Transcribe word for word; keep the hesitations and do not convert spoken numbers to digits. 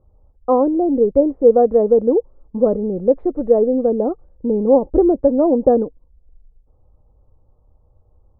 Online retail సేవా డ్రైవర్లు వారి నిర్లక్ష్యపు డ్రైవింగ్ వల్ల నేను అప్రమత్తంగా ఉంటాను.